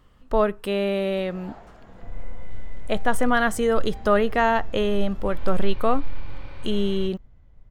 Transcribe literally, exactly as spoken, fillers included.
porque esta semana ha sido histórica en Puerto Rico y